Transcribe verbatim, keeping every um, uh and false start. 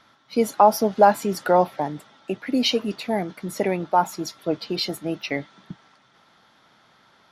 She is also Blassie's girlfriend, a pretty shaky term considering Blassie's flirtatious nature.